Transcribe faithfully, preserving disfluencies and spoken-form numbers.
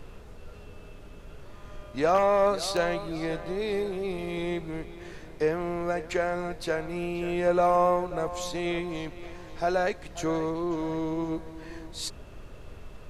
يا سيدي إن وكلتني إلى نفسي هلكت